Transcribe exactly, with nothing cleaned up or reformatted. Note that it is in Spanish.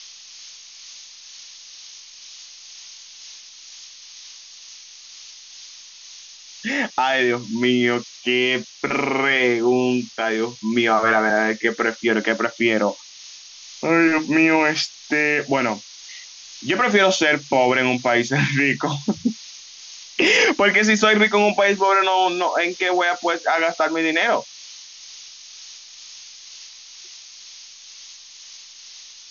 Ay, Dios mío, qué pregunta, Dios mío. A ver, a ver, a ver, ¿qué prefiero? ¿Qué prefiero? Ay, Dios mío, este, bueno, yo prefiero ser pobre en un país rico. Porque si soy rico en un país pobre, no, no, ¿en qué voy a pues a gastar mi dinero?